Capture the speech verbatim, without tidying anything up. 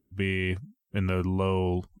be in the low